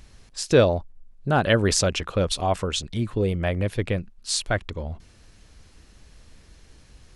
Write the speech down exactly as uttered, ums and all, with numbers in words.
Still, not every such eclipse offers an equally magnificent spectacle.